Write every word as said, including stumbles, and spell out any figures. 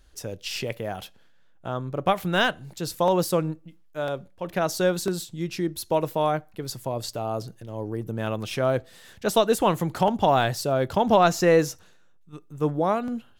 to check out. Um, but apart from that, just follow us on uh, podcast services, YouTube, Spotify. Give us a five stars and I'll read them out on the show. Just like this one from Compy. So Compy says, the one